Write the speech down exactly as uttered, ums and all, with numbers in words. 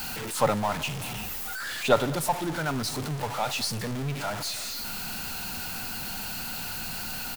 fără margini. Și datorită faptului că ne-am născut în păcat și suntem limitați,